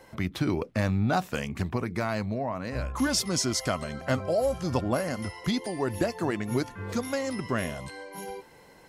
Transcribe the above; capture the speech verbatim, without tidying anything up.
too, and nothing can put a guy more on edge. Christmas is coming, and all through the land, people were decorating with Command Brand.